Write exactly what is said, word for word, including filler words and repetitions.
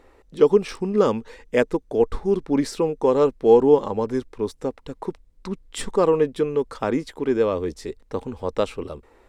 যখন শুনলাম এত কঠোর পরিশ্রম করার পরও আমাদের প্রস্তাবটা খুব তুচ্ছ কারণের জন্য খারিজ করে দেওয়া হয়েছে, তখন হতাশ হলাম।